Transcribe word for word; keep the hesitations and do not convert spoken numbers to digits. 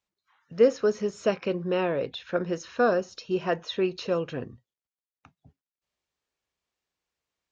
This was his second marriage. From his first he had three children.